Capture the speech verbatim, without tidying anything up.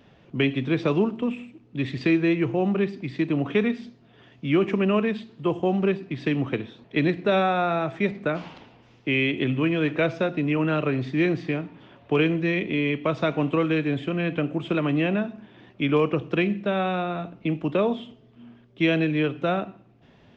veintitrés adultos, dieciséis de ellos hombres y siete mujeres, y ocho menores, dos hombres y seis mujeres. En esta fiesta, eh, el dueño de casa tenía una reincidencia, por ende eh, pasa a control de detención en el transcurso de la mañana y los otros treinta imputados quedan en libertad